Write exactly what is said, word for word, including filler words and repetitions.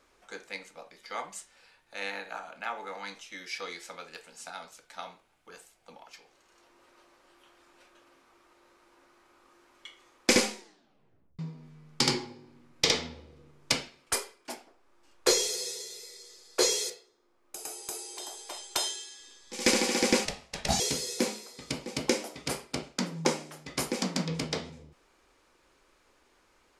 good things about these drums. And uh, now we're going to show you some of the different sounds that come with the module.